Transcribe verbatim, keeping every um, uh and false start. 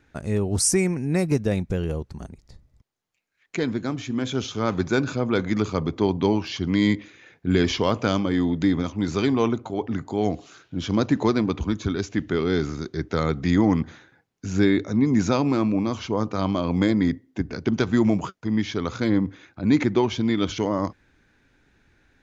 הרוסים נגד האימפריה העות'מאנית. כן, וגם שימש השראה, ואת זה אני חייב להגיד לך בתור דור שני לשואת העם היהודי, ואנחנו נזהרים לא לקרוא, לקרוא. אני שמעתי קודם בתוכנית של אסתי פרז את הדיון, זה, אני נזהר מהמונח שואת העם הארמנית, אתם תביאו מומחים משלכם, אני כדור שני לשואה,